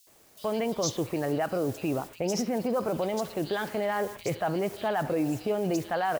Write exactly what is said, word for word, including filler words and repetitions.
Responden con su finalidad productiva. En ese sentido, proponemos que el Plan General establezca la prohibición de instalar